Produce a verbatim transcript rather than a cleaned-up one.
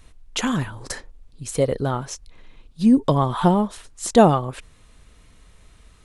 "Child," he said at last, "you are half-starved."